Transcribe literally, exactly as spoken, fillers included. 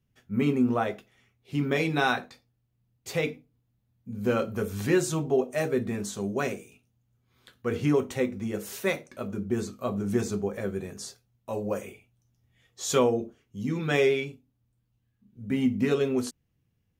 Meaning like he may not take the, the visible evidence away, but he'll take the effect of the, of the visible evidence away. So you may be dealing with